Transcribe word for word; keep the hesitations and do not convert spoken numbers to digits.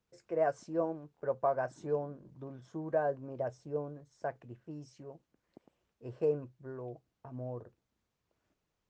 Es creación, propagación, dulzura, admiración, sacrificio, ejemplo, amor.